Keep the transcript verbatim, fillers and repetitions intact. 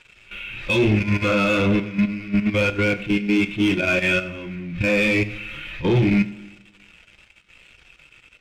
Om Bhadrakini Kilayam Te Om